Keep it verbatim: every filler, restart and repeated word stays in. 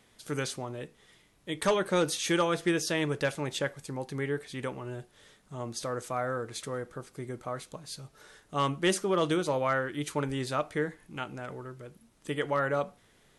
for this one. It, it color codes should always be the same, but definitely check with your multimeter because you don't want to um, start a fire or destroy a perfectly good power supply. So um, basically what I'll do is I'll wire each one of these up here, not in that order, but they get wired up.